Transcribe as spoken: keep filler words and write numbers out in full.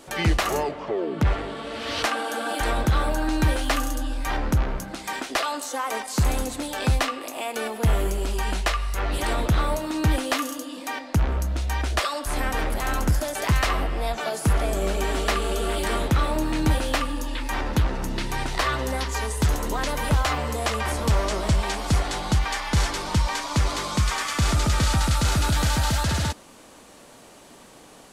Be broke. Try to change me in any way. You don't own me. Don't tie me down, cause I'll never stay. You don't own me. I'm not just one of your many toys.